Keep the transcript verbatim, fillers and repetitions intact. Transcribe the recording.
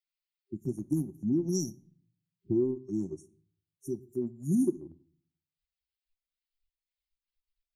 Because again, if you're in, here is. So for you,